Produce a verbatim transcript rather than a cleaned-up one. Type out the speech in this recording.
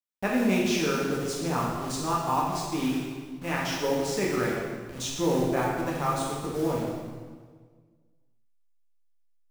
Having made sure that his mouth was not off his feet, Nash rolled a cigarette and strolled back to the house with the boy.